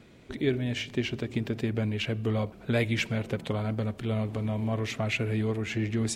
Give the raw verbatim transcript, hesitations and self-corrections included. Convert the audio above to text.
Érvényesítése tekintetében és ebből a legismertebb talán ebben a pillanatban a Marosvásárhelyi Orvosi és